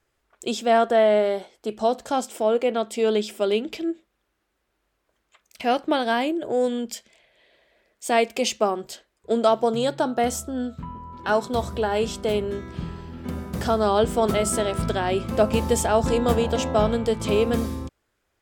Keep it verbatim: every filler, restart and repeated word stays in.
Ich werde die Podcast-Folge natürlich verlinken. Hört mal rein und seid gespannt. Und abonniert am besten auch noch gleich den Kanal von S R F drei. Da gibt es auch immer wieder spannende Themen.